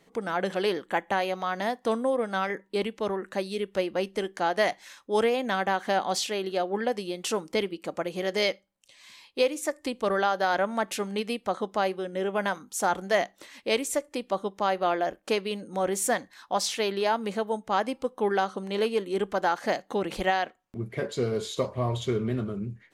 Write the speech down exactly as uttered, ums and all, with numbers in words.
நாடுகளில் கட்டாயமான தொன்னூறு நாள் எரிபொருள் கையிருப்பை வைத்திருக்காத ஒரே நாடாக ஆஸ்திரேலியா உள்ளது என்றும் தெரிவிக்கப்படுகிறது. எரிசக்தி பொருளாதாரம் மற்றும் நிதி பகுப்பாய்வு நிறுவனம் சார்ந்த எரிசக்தி பகுப்பாய்வாளர் கெவின் மொரிசன் ஆஸ்திரேலியா மிகவும் பாதிப்புக்குள்ளாகும் நிலையில் இருப்பதாக கூறுகிறார். We've kept uh, stockpiles to a minimum